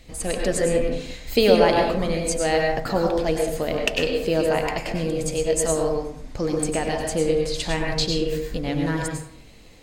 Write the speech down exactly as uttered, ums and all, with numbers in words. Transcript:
So it doesn't feel like you're coming into a, a cold place of work. It feels like a community that's all pulling together to, to try and achieve, you know, nice